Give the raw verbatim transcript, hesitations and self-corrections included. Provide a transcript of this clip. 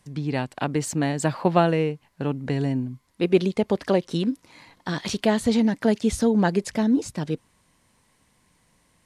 sbírat, aby jsme zachovali rod bylin. Vy bydlíte pod kletí a říká se, že na kleti jsou magická místa. Vy